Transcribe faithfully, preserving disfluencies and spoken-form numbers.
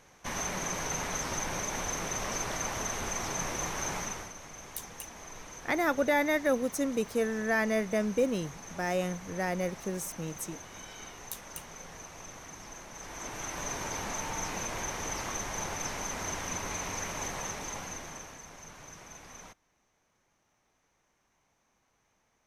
Ana gudanar da hutun bikin ranar Dambe ne bayan ranar Kirsimeti.